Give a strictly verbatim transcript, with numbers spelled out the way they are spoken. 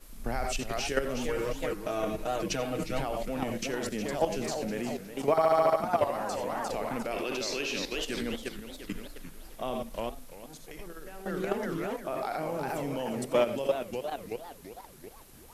Perhaps you could share them with um, the gentleman from California who chairs the Intelligence Committee, who are talking about legislation, giving them, giving them, um, on this paper. Uh, I don't have a few moments, but I'd love